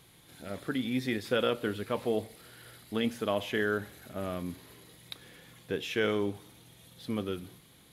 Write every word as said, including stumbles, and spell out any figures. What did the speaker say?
Uh, pretty easy to set up. There's a couple links that I'll share um, that show some of the